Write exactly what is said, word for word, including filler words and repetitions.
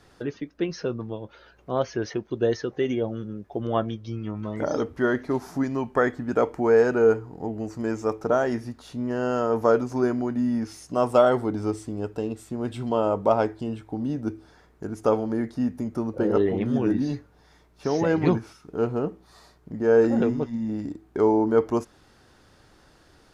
Eu fico pensando, mano, nossa, se eu pudesse eu teria um como um amiguinho, mas... Cara, pior que eu fui no Parque Ibirapuera alguns meses atrás e tinha vários lêmures nas árvores, assim, até em cima de uma barraquinha de comida. Eles estavam meio que tentando pegar comida ali. Tinham Sério? lêmures, aham. Uhum. E aí Caramba. eu me aproximei.